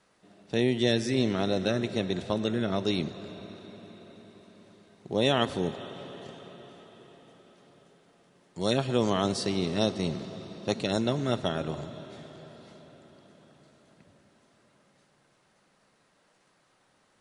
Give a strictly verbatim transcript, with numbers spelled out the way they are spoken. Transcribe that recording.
فيجازيهم على ذلك بالفضل العظيم ويعفو ويحلم عن سيئاتهم فكأنهم ما فعلوها.